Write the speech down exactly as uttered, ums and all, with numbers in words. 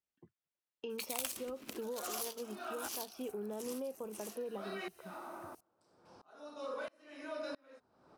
Inside Job tuvo una recepción casi unánime por parte de la crítica.